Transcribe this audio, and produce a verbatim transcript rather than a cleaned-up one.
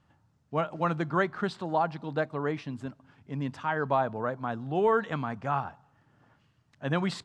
One of the great Christological declarations in, in the entire Bible, right? My Lord and my God. And then we skip